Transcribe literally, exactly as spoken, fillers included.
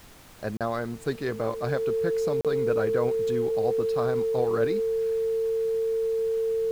And now I'm thinking about, I have to pick something that I don't do all the time already.